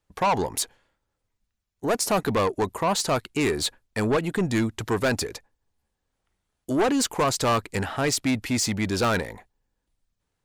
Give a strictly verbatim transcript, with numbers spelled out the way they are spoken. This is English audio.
Problems. Let's talk about what crosstalk is and what you can do to prevent it. What is crosstalk in high-speed P C B designing?